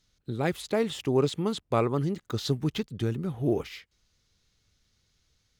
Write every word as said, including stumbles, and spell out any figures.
Life style stores منٛز پلون ہٕنٛدۍ قٕسم وٕچھتھ ڈٔلۍ مےٚ ہوش۔